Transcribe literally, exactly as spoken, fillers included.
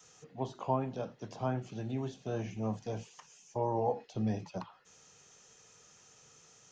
was coined at the time for the newest version of the photometer.